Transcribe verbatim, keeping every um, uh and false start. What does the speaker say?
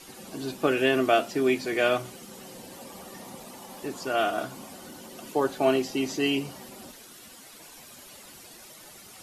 I just put it in about two weeks ago. It's uh, four twenty C C.